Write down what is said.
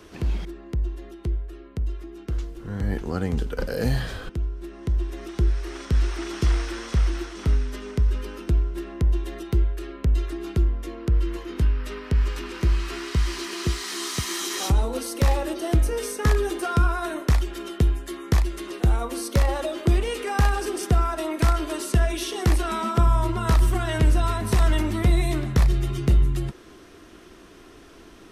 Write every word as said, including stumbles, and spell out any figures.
Alright, wedding today. I was scared of dentists in the dark. I was scared of pretty girls and starting conversations. All my friends are turning green.